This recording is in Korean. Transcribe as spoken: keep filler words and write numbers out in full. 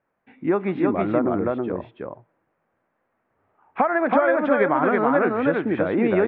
여기지, 여기지 말라는, 말라는 것이죠. 것이죠. 하나님은 저와 여러분에게 많은 은혜를 주셨습니다. 이미